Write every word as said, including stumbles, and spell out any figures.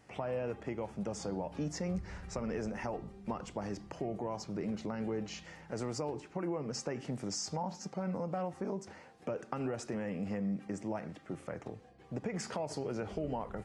player. The pig often does so while eating, something that isn't helped much by his poor grasp of the English language. As a result, you probably won't mistake him for the smartest opponent on the battlefield, but underestimating him is likely to prove fatal. The Pig's Castle is a hallmark of